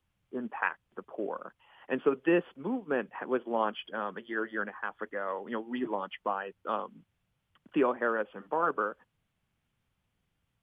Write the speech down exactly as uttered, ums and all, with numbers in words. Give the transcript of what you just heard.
impact the poor. And so this movement was launched um, a year, year and a half ago, you know, relaunched by um, Theo Harris and Barber.